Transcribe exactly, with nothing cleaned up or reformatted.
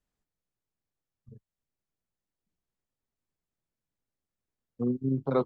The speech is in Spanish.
Mm, pero